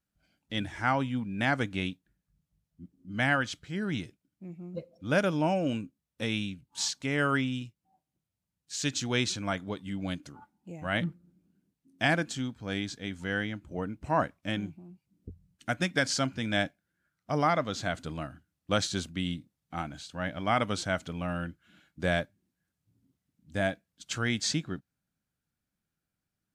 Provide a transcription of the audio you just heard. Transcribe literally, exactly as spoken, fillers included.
in how you navigate marriage, period, mm-hmm. let alone a scary situation like what you went through, yeah. right? Attitude plays a very important part. And mm-hmm. I think that's something that a lot of us have to learn. Let's just be honest, right? A lot of us have to learn that that trade secret